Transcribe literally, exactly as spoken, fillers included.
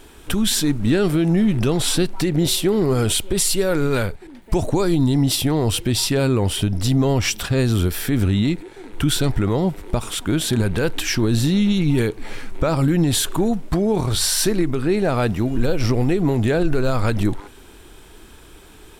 tous et bienvenue dans cette émission spéciale. Pourquoi une émission spéciale en ce dimanche treize février ? Tout simplement parce que c'est la date choisie par l'UNESCO pour célébrer la radio, la Journée mondiale de la radio.